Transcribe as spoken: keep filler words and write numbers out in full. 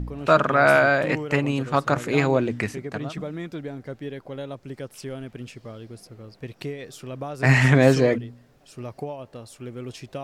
نختار آه، التاني نفكر في ايه هو اللي كسب. تمام principalmente dobbiamo capire qual è l'applicazione principale di questa cosa, perché sulla base dei ماشي. sensori, sulla quota, sulle velocità